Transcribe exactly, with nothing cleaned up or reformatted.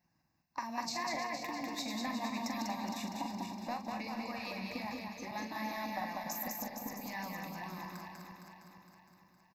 Abakyala ebitundu kyenda mu bitaano ku kikumi bakola engoye empya ze banaayambala mu ssekukulu ya buli mwaka.